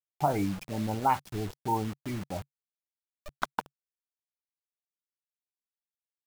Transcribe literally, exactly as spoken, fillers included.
Page when the latter is scoring Cuba.